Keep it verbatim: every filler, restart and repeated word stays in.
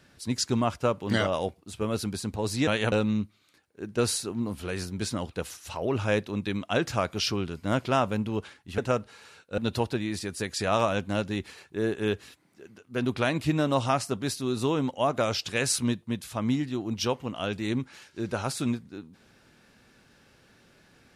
nichts gemacht habe und ja. da auch Spermas ein bisschen pausiert. Ja, ähm, das und vielleicht ist es ein bisschen auch der Faulheit und dem Alltag geschuldet. Na klar, wenn du, ich hatte eine Tochter, die ist jetzt sechs Jahre alt, na, die äh, wenn du Kleinkinder noch hast, da bist du so im Orga-Stress mit mit Familie und Job und all dem, da hast du nicht,